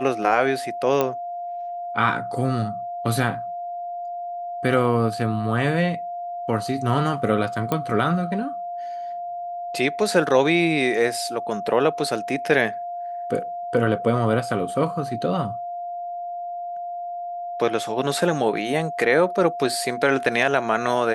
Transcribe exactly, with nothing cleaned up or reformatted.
los labios y todo. Ah, ¿cómo? O sea, pero se mueve por sí. No, no, pero la están controlando, ¿que no? Sí, pues el Robby es, lo controla pues al títere. Pero, pero le puede mover hasta los ojos y todo. Pues los ojos no se le movían, creo, pero pues siempre le tenía la mano